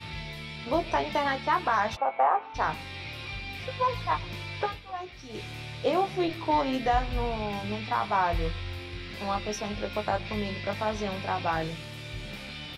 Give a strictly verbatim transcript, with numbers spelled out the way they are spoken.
botar a internet abaixo até achar. Você vai achar. Tanto é que eu fui incluída no, no trabalho. Uma pessoa entrou em contato comigo para fazer um trabalho.